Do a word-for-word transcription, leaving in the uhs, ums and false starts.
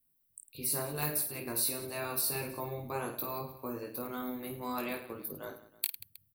Quizás la explicación deba ser común para todos pues denotan un mismo área cultural.